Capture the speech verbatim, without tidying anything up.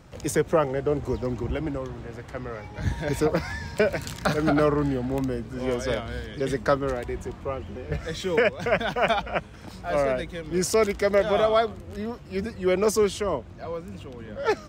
It's a prank. No, don't go, don't go. Let me not ruin. There's a camera. It's a Let me not ruin your moment. Oh, yeah, yeah, yeah. There's a camera. It's a prank. Man. Sure. I saw right. the camera. You saw the camera, yeah. But why you, you you were not so sure? I wasn't sure. Yeah.